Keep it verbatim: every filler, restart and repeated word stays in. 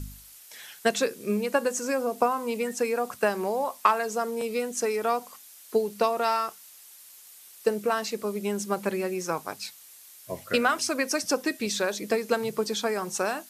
Znaczy, mnie ta decyzja złapała mniej więcej rok temu, ale za mniej więcej rok, półtora ten plan się powinien zmaterializować. Okay. I mam w sobie coś, co ty piszesz i to jest dla mnie pocieszające,